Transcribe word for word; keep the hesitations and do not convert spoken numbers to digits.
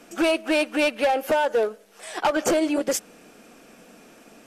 great great great grandfather, I will tell you the